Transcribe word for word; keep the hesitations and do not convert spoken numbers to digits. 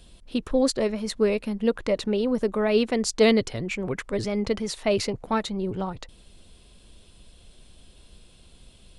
He paused over his work and looked at me with a grave and stern attention which presented his face in quite a new light.